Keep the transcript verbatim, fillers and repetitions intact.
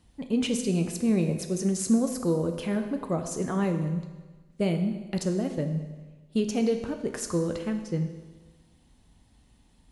An interesting experience was in a small school at Carrickmacross in Ireland. Then, at eleven, he attended public school at Hampton.